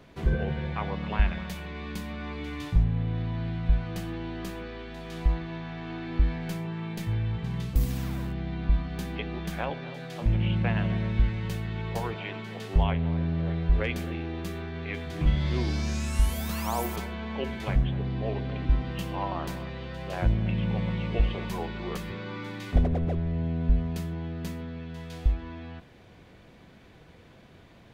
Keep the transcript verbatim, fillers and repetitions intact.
our planet. It would help understand the origin of life more greatly if we knew how complex the molecules are that these comets also go to Earth.